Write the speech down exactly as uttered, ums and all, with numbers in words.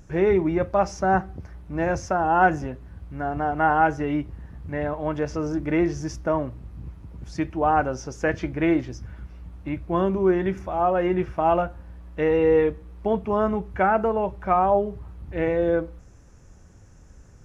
veio ia passar nessa Ásia, na, na, na Ásia aí, né, onde essas igrejas estão situadas, essas sete igrejas. E quando ele fala, ele fala é, pontuando cada local é,